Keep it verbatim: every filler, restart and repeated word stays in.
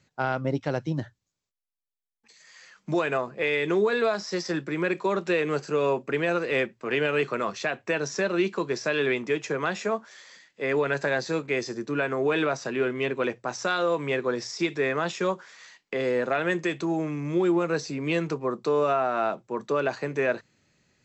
a América Latina. Bueno, eh, No Vuelvas es el primer corte de nuestro primer, eh, primer disco, no, ya tercer disco que sale el veintiocho de mayo. Eh, bueno, esta canción que se titula No Vuelvas salió el miércoles pasado, miércoles siete de mayo. Eh, realmente tuvo un muy buen recibimiento por toda, por toda la gente de Argentina.